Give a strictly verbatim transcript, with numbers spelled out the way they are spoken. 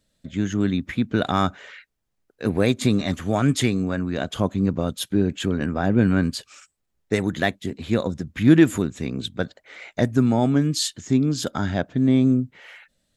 Usually people are waiting and wanting, when we are talking about spiritual environment, they would like to hear of the beautiful things. But at the moment, things are happening